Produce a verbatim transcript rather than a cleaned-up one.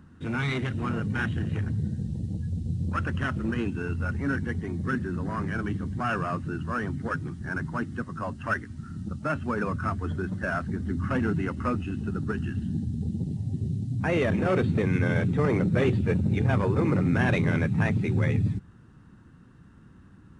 And I ain't hit one of the bastards yet. What the captain means is that interdicting bridges along enemy supply routes is very important and a quite difficult target. The best way to accomplish this task is to crater the approaches to the bridges. I uh, noticed in uh, touring the base that you have aluminum matting on the taxiways.